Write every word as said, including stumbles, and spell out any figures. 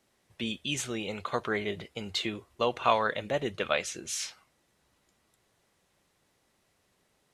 be easily incorporated into low-power embedded devices.